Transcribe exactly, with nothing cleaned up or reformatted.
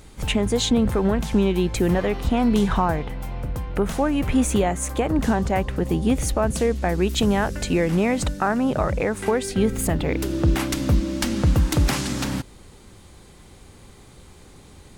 Transitioning from one community to another can be hard. Before you P C S, get in contact with a youth sponsor by reaching out to your nearest Army or Air Force Youth Center.